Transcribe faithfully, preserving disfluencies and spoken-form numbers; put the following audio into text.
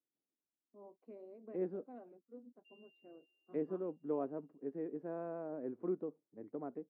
Ok, bueno, Eso, prepararlo en fruta está como chévere. eso Ajá. lo, lo vas a, ese, esa, el fruto del tomate,